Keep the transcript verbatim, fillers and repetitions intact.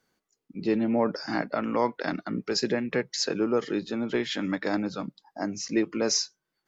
Genemod had unlocked an unprecedented cellular regeneration mechanism and sleepless